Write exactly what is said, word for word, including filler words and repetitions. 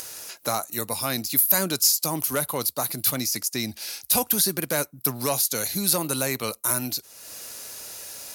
that you're behind. You founded Stomped Records back in twenty sixteen. Talk to us a bit about the roster, who's on the label, and